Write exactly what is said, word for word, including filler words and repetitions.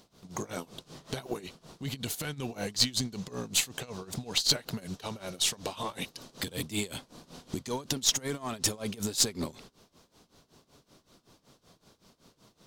ground. That way, we can defend the wags using the berms for cover if more sec men come at us from behind. Good idea. We go at them straight on until I give the signal.